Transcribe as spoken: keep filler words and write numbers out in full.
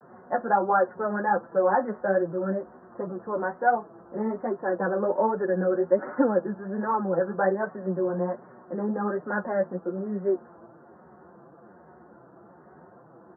That's what I watched growing up, so I just started doing it, taking care of myself. And then it takes till I got a little older to notice that this is normal. Everybody else isn't doing that. And they noticed my passion for music.